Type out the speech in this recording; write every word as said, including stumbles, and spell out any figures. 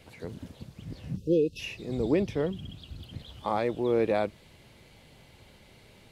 bathroom, which in the winter I would add